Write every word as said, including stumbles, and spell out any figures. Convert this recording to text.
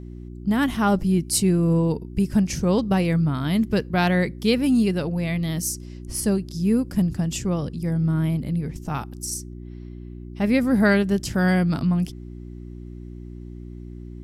not help you to be controlled by your mind, but rather giving you the awareness so you can control your mind and your thoughts. Have you ever heard of the term monkey?